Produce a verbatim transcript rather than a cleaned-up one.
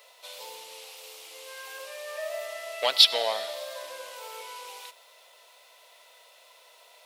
Once more.